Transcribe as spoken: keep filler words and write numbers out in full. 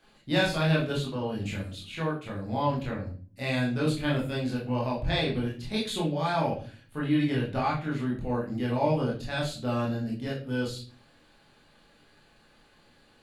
Yes, I have disability insurance, short term, long term, and those kind of things that will help pay, but it takes a while for you to get a doctor's report and get all the tests done and to get this